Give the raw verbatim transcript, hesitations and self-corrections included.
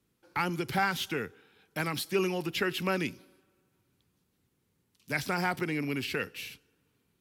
I'm the pastor and I'm stealing all the church money. That's not happening in Winners Church.